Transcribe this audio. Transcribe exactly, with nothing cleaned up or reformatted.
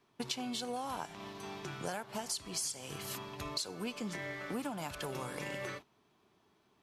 It changed a lot. Let our pets be safe so we can we don't have to worry.